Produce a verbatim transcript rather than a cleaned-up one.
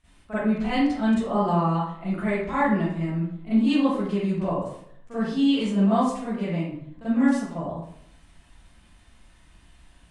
But repent unto Allah, and crave pardon of him, and he will forgive you both, for he is the most forgiving, the merciful.